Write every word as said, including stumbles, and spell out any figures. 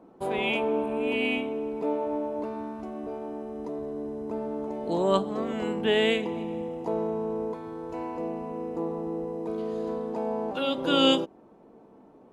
One day, the good